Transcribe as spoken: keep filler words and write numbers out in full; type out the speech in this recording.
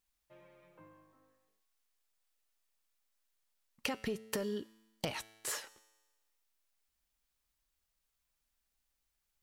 Kapitel ett.